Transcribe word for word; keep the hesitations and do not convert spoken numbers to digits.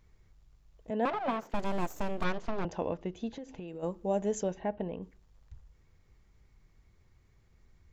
Another mom studied her son dancing on top of the teacher's table while this was happening.